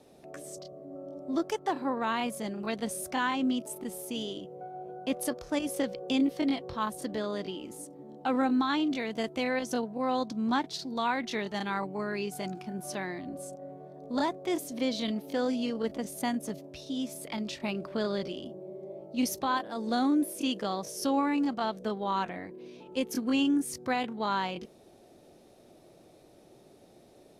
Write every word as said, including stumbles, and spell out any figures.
Next, look at the horizon where the sky meets the sea. It's a place of infinite possibilities, a reminder that there is a world much larger than our worries and concerns. Let this vision fill you with a sense of peace and tranquility. You spot a lone seagull soaring above the water, its wings spread wide,